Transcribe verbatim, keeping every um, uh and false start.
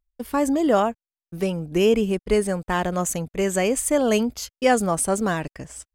faz melhor: vender e representar a nossa empresa excelente e as nossas marcas.